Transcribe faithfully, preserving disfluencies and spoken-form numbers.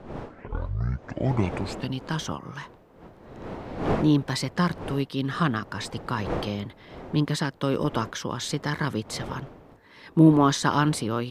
odotusteni tasolle. Niinpä se tarttuikin hanakasti kaikkeen, minkä saattoi otaksua sitä ravitsevan. Muun muassa ansioihin,